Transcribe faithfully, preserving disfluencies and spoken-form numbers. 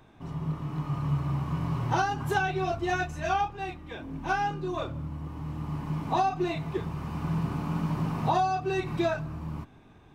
Anzeige auf die Achse, abblicken, Hände hoch, abblicken, abblicken.